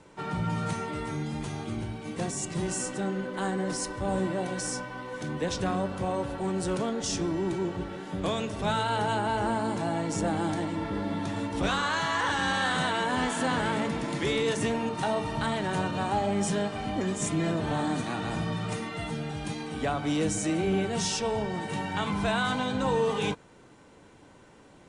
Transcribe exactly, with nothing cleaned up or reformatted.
Das Knistern eines Feuers, der Staub auf unseren Schuh und frei sein, frei sein. Wir sind auf einer Reise ins Nirvana. Ja, wir sehen es schon am fernen Horizont.